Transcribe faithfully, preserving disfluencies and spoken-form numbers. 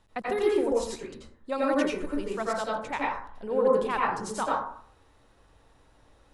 At thirty-fourth Street, young Richard quickly thrust up a trap and ordered the cabman to stop.